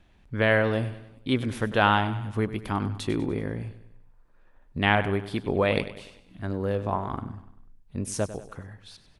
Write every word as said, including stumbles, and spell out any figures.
Verily, even for dying have we become too weary. Now do we keep awake and live on in sepulchres.